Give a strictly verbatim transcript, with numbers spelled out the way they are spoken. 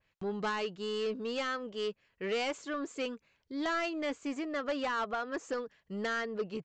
ꯃꯨꯝꯕꯥꯏꯒꯤ ꯃꯤꯌꯥꯝꯒꯤ ꯔꯦꯁꯠꯔꯨꯝꯁꯤꯡ ꯂꯥꯏꯅ ꯁꯤꯖꯤꯟꯅꯕ ꯌꯥꯕ ꯑꯃꯁꯨꯡ ꯅꯥꯟꯕꯒꯤ